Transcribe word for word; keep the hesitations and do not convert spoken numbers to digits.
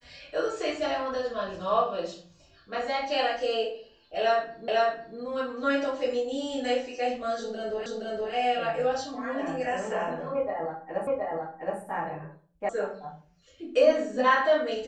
Eu não sei se ela é uma das mais novas, mas é aquela que ela, ela não, é, não é tão feminina e fica a irmã julgando, julgando ela. Eu acho muito Sara, eu não lembro o engraçada. nome dela. Era dela, era Sara. Que ela- Exatamente.